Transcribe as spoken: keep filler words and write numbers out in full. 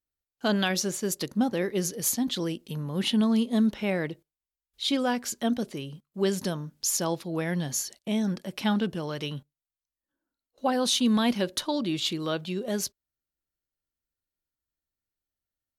A narcissistic mother is essentially emotionally impaired. She lacks empathy, wisdom, self-awareness, and accountability. While she might have told you she loved you as